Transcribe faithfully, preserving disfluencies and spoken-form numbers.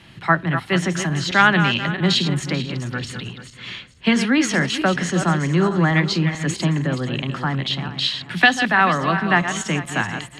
Department of Physics and Astronomy at Michigan State University. His research focuses on renewable energy, sustainability, and climate change. Professor Bauer, welcome back to Stateside.